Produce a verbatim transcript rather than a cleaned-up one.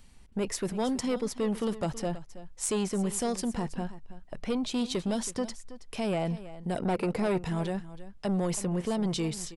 Mix with one tablespoonful of butter, season with salt and pepper, a pinch each of mustard, cayenne, nutmeg and curry powder, and moisten with lemon juice.